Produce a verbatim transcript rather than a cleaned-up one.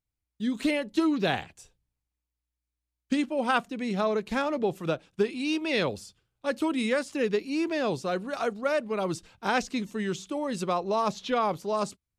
You can't do that. People have to be held accountable for that. The emails. I told you yesterday, the emails I, re- I read when I was asking for your stories about lost jobs, lost